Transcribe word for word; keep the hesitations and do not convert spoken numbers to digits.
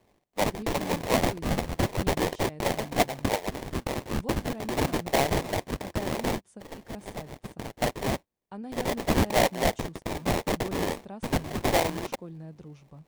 Приличная жизнь, небольшая драма. Вот Вероника Михайловна, какая умница и красавица. Она явно питает к нему чувства, более страстная, чем школьная дружба.